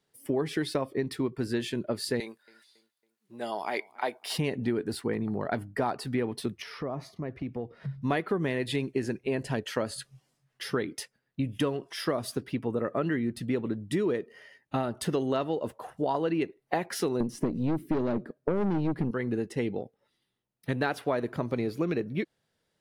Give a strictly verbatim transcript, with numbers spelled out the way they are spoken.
force yourself into a position of saying, no, I, I can't do it this way anymore. I've got to be able to trust my people. Micromanaging is an antitrust trait. You don't trust the people that are under you to be able to do it uh, to the level of quality and excellence that you feel like only you can bring to the table. And that's why the company is limited. You,